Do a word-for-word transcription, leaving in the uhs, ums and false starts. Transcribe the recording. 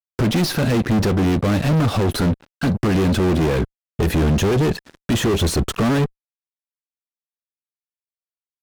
Produced for A P W by Emma Holton at Brilliant Audio. If you enjoyed it, be sure to subscribe,